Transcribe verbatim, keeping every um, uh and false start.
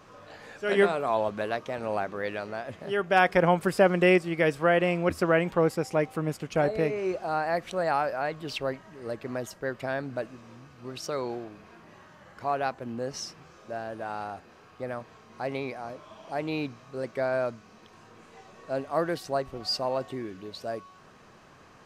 So you're, not all of it. I can't elaborate on that. You're back at home for seven days. Are you guys writing? What's the writing process like for Mister Chai Pig? Uh, actually, I, I just write like in my spare time, but we're so caught up in this that, uh, you know, I need, I, I need like a, an artist's life of solitude. It's like